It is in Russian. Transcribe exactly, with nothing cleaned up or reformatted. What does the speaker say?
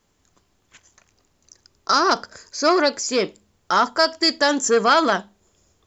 ак сорок семь ах как ты танцевала